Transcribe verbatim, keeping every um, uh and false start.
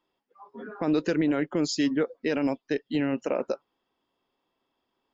Quando terminò il consiglio, era notte inoltrata.